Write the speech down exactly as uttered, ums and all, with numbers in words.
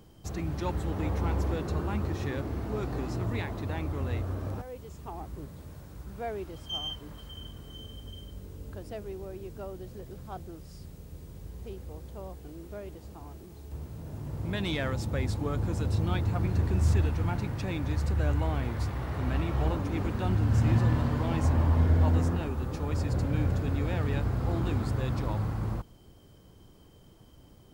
Jobs will be transferred to Lancashire. Workers have reacted angrily. Very disheartened, very disheartened. Because everywhere you go there's little huddles, people talking, very disheartened. Many aerospace workers are tonight having to consider dramatic changes to their lives. For many, voluntary redundancies on the horizon. Others know the choice is to move to a new area or lose their job.